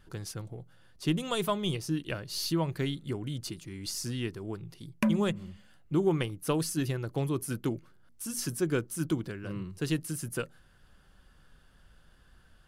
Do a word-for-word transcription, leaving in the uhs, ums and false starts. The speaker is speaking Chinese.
跟生活。其实另外一方面也是呃希望可以有力解决于失业的问题，因为如果每周四天的工作制度支持这个制度的人，嗯、这些支持者